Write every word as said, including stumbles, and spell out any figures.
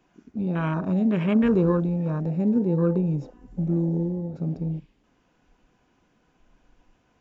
Yeah, and then the handle they holding, yeah, the handle they holding is blue or something.